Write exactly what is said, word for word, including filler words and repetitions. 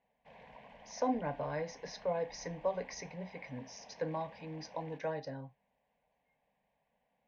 Some rabbis ascribe symbolic significance to the markings on the dreidel.